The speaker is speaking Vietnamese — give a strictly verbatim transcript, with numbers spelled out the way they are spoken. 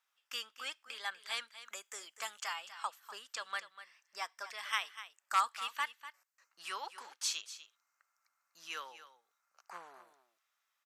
kiên quyết đi làm thêm để tự trang trải học phí cho mình. Và câu thứ hai, có khí phách. Có cụ chỉ. Có cụ